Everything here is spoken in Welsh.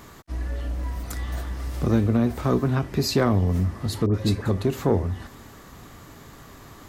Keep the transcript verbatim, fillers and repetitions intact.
Byddai'n gwneud pawb yn hapus iawn os byddwch chi'n codi'r ffôn.